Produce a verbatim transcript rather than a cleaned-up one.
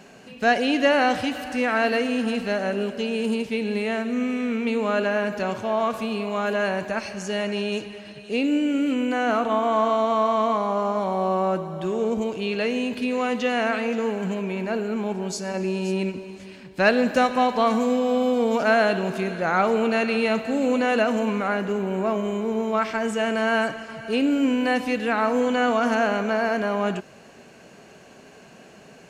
فإذا خفت عليه فألقيه في اليم ولا تخافي ولا تحزني إنا رادوه إليك وجاعلوه من المرسلين فالتقطه آل فرعون ليكون لهم عدوا وحزنا إن فرعون وهامان وجنودهما